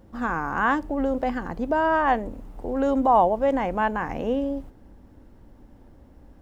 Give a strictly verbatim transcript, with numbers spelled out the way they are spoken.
หากูลืมไปหาที่บ้านกูลืมบอกว่าไปไหนมาไหน